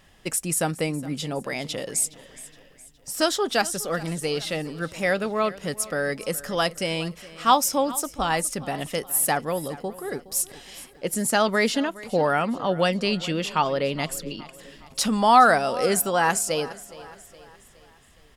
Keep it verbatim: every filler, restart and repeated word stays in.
sixty-something regional branches. Social justice organization Repair the World Pittsburgh is collecting household supplies to benefit several local groups. It's in celebration of Purim, a one-day Jewish holiday next week. Tomorrow is the last day